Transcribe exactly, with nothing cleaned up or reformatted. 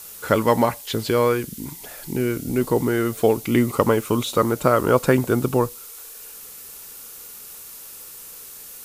själva matchen. Så jag, nu, nu kommer ju folk lyncha mig fullständigt här, men jag tänkte inte på det.